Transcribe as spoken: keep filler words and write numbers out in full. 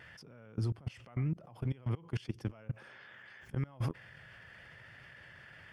äh, super spannend, auch in ihrer Wirkgeschichte, weil wenn man auf